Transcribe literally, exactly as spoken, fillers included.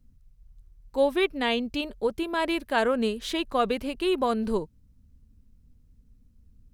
Covid nineteen অতিমারির কারণে সেই কবে থেকেই বন্ধ।